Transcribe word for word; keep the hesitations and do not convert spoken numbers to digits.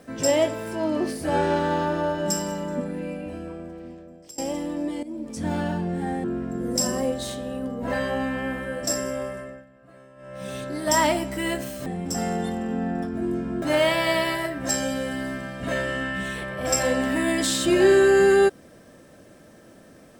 Dreadful sorry, Clementine, like she was, like a berry, and her shoes.